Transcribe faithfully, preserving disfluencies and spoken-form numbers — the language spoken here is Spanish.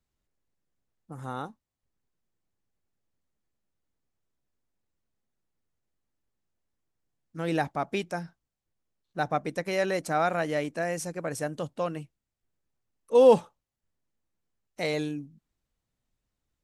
Ajá. No, y las papitas. Las papitas que ella le echaba rayaditas esas que parecían tostones. ¡Uh! El,